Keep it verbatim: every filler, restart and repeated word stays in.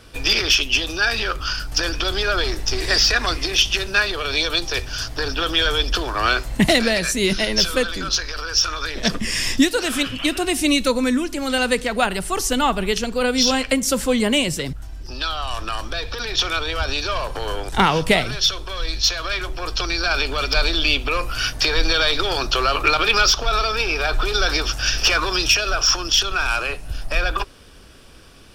dieci gennaio del duemilaventi e siamo al dieci gennaio praticamente del duemilaventuno, eh? Eh beh, sì, eh, in sono effetti le cose che restano dentro. Io ti ho defin- definito come l'ultimo della vecchia guardia, forse no, perché c'è ancora vivo sì. Enzo Foglianese. No, no, beh, quelli sono arrivati dopo. Ah, ok. Adesso poi, se avrai l'opportunità di guardare il libro, ti renderai conto. La, la prima squadra vera, quella che, che ha cominciato a funzionare, era